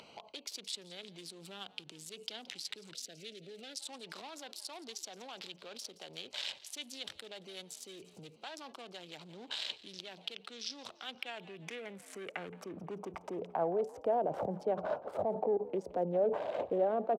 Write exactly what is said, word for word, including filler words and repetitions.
exceptionnelle des ovins et des équins, puisque vous le savez, les bovins sont les grands absents des salons agricoles cette année. C'est dire que la D N C n'est pas encore derrière nous. Il y a quelques jours, un cas de D N C a été détecté à Huesca, à la frontière franco-espagnole, et l'impact